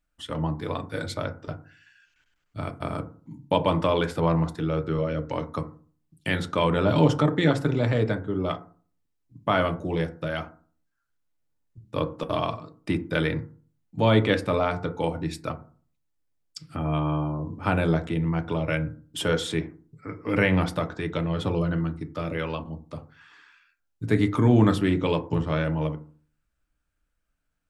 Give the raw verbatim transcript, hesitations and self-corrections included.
se oman tilanteensa, että ää, Papan tallista varmasti löytyy ajopaikka ensi kaudelle. Oscar Piastrille heitän kyllä päivän kuljettaja tota, tittelin vaikeista lähtökohdista. Ää, hänelläkin McLaren sössi rengastaktiikan olisi ollut enemmänkin tarjolla, mutta jotenkin kruunas viikonloppuunsa ajamalla